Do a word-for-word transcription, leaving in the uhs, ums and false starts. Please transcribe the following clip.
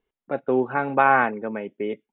ประตูข้างบ้านก็ไม่ปิด